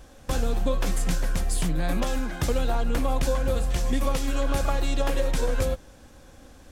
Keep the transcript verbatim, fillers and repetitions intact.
Before you know my body don't let go.